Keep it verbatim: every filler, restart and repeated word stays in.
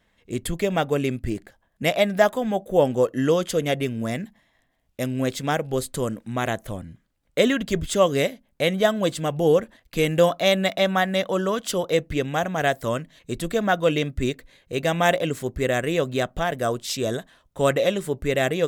e tuke mag Olimpik. Ne en dhako mokwongo locho nyading'wen e ng'wech mar Boston Marathon. Eliud Kipchoge en jang'wech mabor kendo en ema ne olocho e piem mar marathon e tuke mag Olimpik higa mar elufu piero ariyo gi apar gauchiel kod elufu piero ariyo